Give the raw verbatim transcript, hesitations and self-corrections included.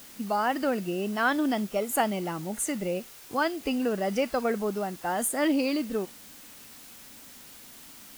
ವಾರದೊಳಗೆ ನಾನು ನನ್ ಕೆಲ್ಸನೆಲ್ಲ ಮುಗ್ಸಿದ್ರೆ ಒಂದ್ ತಿಂಗ್ಳು ರಜೆ ತಗೊಳ್ಬೋದು ಅಂತ ಸರ್ ಹೇಳಿದ್ರು.